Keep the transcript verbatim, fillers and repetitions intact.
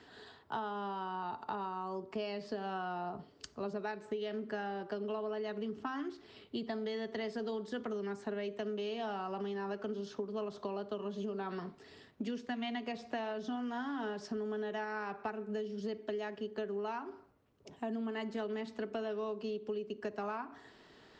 uh, el que és uh, les edats, diguem, que, que engloba la llar d'infants, i també de tres a dotze per donar servei també a la mainada que ens surt de l'escola Torres Jonama. Justament aquesta zona uh, s'anomenarà Parc de Josep Pallach i Carolà, en homenatge al mestre pedagog i polític català,